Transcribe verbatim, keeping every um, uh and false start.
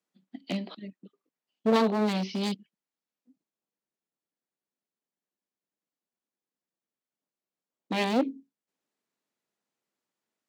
Intéressant. L'anglais, si. Oui.